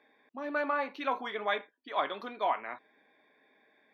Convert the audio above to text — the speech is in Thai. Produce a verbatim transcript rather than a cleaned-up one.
ไม่ไม่ไม่ที่เราคุยกันไว้พี่อ๋อยต้องขึ้นก่อนนะ